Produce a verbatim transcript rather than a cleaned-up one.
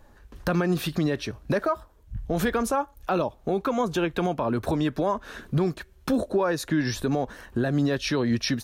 ta magnifique miniature. D'accord ? On fait comme ça ? Alors, on commence directement par le premier point. Donc, pourquoi est-ce que justement la miniature YouTube